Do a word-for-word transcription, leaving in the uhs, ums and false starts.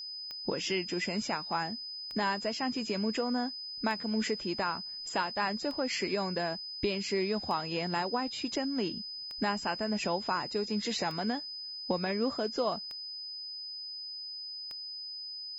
我是主持人小环。那在上期节目中呢，麦克牧师提到撒旦最会使用的便是用谎言来歪曲真理。那撒旦的手法究竟是什么呢？我们如何做